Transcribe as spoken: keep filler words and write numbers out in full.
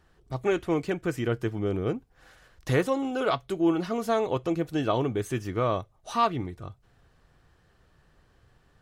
박근혜 대통령 캠프에서 일할 때 보면은 대선을 앞두고는 항상 어떤 캠프든지 나오는 메시지가 화합입니다.